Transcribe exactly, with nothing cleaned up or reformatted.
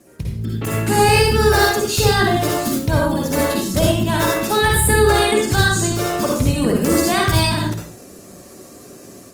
Grateful of the shadows, no one's what you think of. What's the latest gossip? What's new and who's that man?